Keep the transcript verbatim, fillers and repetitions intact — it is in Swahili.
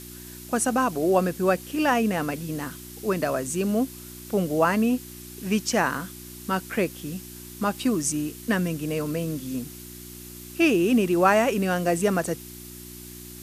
kwa sababu wamepewa kila aina ya majina: wenda wazimu, punguani, vichaa, makreki, mafyuzi na mengineyo mengi. Hii ni riwaya inayoangazia matatizo